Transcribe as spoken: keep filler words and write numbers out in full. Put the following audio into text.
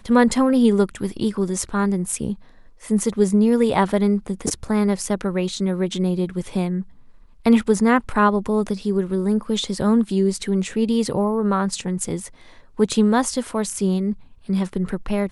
To Montoni he looked with equal despondency, since it was nearly evident that this plan of separation originated with him, and it was not probable that he would relinquish his own views to entreaties or remonstrances which he must have foreseen and have been prepared